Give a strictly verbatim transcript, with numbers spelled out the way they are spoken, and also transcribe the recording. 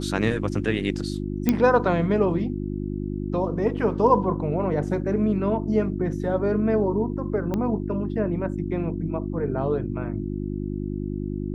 Los animes bastante viejitos. Sí, claro, también me lo vi. Todo, de hecho, todo porque, bueno, ya se terminó y empecé a verme Boruto, pero no me gustó mucho el anime, así que me fui más por el lado del manga.